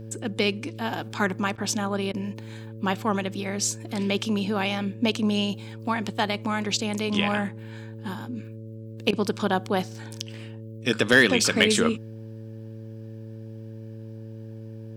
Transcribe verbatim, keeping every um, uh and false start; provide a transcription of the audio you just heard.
It's a big uh, part of my personality and my formative years and making me who I am, making me more empathetic, more understanding, yeah. more um, able to put up with. At the very least, crazy. It makes you a